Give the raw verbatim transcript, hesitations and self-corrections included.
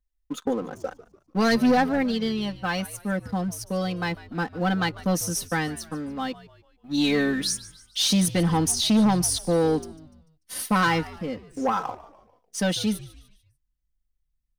homeschooling my son. Well, if you ever need any advice for homeschooling, my, my one of my closest friends from like years, she's been home. She homeschooled five kids. Wow. So she's